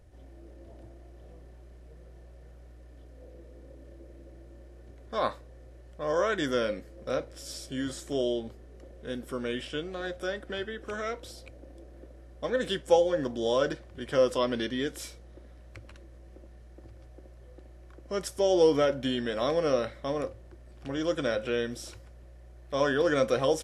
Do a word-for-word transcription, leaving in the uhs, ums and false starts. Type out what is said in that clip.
Huh. Alrighty then. That's useful information, I think, maybe, perhaps? I'm gonna keep following the blood, because I'm an idiot. Let's follow that demon. I wanna... I wanna... What are you looking at, James? Oh, you're looking at the health